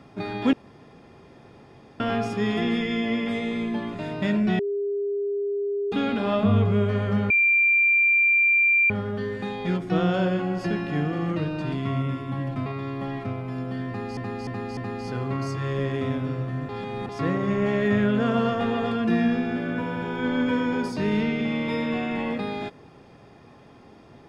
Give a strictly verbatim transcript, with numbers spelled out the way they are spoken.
when I sing in Eastern Harbor, you'll find security. So sail, sail a new sea.